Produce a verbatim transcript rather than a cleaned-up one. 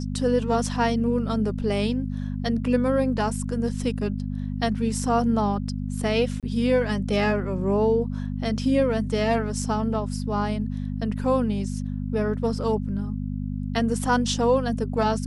till it was high noon on the plain, and glimmering dusk in the thicket, and we saw naught, save here and there a roe, and here and there a sound of swine, and conies where it was opener. And the sun shone, and the grass